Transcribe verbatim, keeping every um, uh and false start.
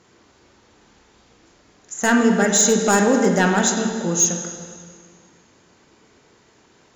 Самые большие породы домашних кошек.